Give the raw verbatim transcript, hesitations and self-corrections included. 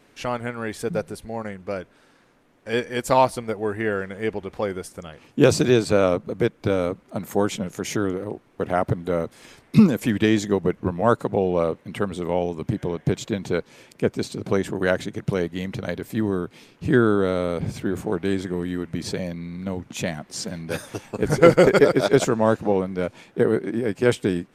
Sean Henry said that this morning, but it, it's awesome that we're here and able to play this tonight. Yes, it is uh, a bit uh, unfortunate for sure what happened uh, a few days ago, but remarkable uh, in terms of all of the people that pitched in to get this to the place where we actually could play a game tonight. If you were here uh, three or four days ago, you would be saying no chance, and uh, it's, it, it's it's remarkable. And uh, it, yesterday,